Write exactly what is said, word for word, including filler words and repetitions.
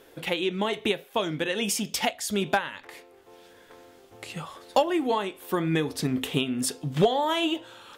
Okay, it might be a phone, but at least he texts me back. God. Ollie White from Milton Keynes. Why